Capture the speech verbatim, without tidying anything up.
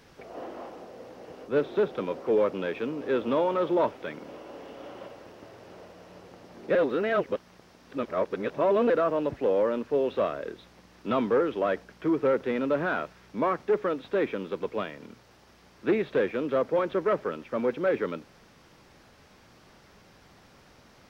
This system of coordination is known as lofting. Yells in the alphabet. Putting it all out on the floor in full size. Numbers like two thirteen and a half mark different stations of the plane. These stations are points of reference from which measurement